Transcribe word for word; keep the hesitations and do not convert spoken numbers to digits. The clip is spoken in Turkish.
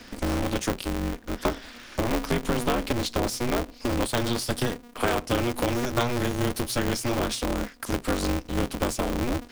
O da çok iyi. Clippers derken işte aslında Los Angeles'taki hayatlarını konu eden ve YouTube seviyesine başlıyorlar Clippers'ın YouTube hesabını.